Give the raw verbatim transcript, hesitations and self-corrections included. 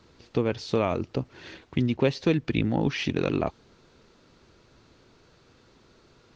verso l'alto, quindi questo è il primo a uscire dall'acqua.